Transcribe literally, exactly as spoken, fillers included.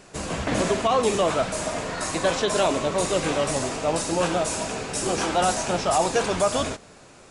Подупал немного и торчит рама. Такого тоже не должно быть, потому что можно, ну, что драться хорошо. А вот этот вот батут